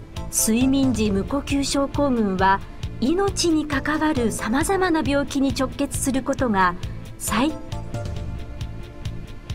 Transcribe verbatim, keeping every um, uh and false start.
睡眠時無呼吸症候群は命に関わるさまざまな病気に直結することが最